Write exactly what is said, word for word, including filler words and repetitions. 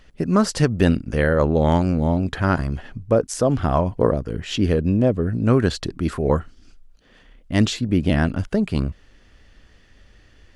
It must have been there a long, long time, but somehow or other she had never noticed it before. And she began a-thinking.